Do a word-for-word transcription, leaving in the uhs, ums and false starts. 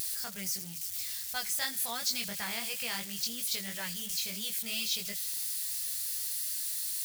खबर सुनिए। पाकिस्तान फौज ने बताया है कि आर्मी चीफ जनरल राहील शरीफ ने शिद्दत